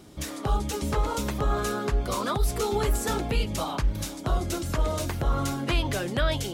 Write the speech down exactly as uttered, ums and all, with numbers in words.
Open for fun. Gone old school with some beat bop. Open for fun. Bingo nineteen.